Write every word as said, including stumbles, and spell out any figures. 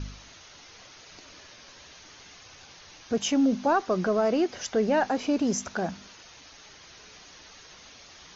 Почему папа говорит, что я аферистка?